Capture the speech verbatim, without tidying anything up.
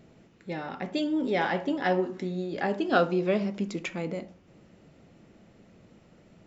ya I think ya I think I would be I think I would be very happy to try that